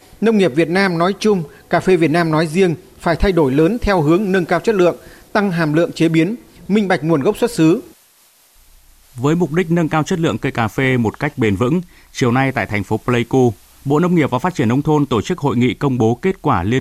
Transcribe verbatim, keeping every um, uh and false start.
Nông nghiệp Việt Nam nói chung, cà phê Việt Nam nói riêng phải thay đổi lớn theo hướng nâng cao chất lượng, tăng hàm lượng chế biến, minh bạch nguồn gốc xuất xứ. Với mục đích nâng cao chất lượng cây cà phê một cách bền vững, chiều nay tại thành phố Pleiku, Bộ Nông nghiệp và Phát triển Nông thôn tổ chức hội nghị công bố kết quả liên